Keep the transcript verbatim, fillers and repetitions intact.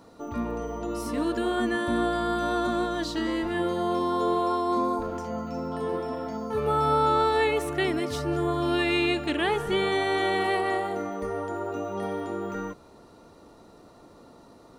Всюду она живет, в майской ночной грозе.